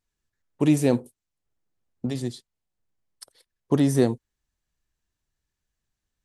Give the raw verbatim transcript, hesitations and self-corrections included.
Por exemplo, diz isto. Por exemplo,